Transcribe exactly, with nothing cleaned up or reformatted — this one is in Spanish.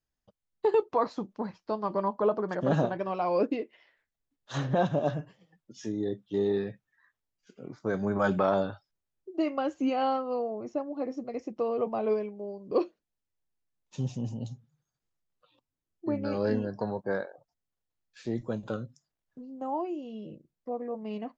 Por supuesto, no conozco a la primera persona que no la odie. Sí, es que fue muy malvada. Demasiado. Esa mujer se merece todo lo malo del mundo. Y Bueno, no, y y me como que, sí, cuéntame. no, y por lo menos